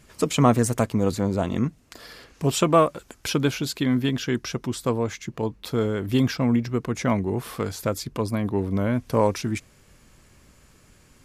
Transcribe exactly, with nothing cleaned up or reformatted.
Co przemawia za takim rozwiązaniem? Potrzeba przede wszystkim większej przepustowości pod większą liczbę pociągów stacji Poznań Główny. To oczywiście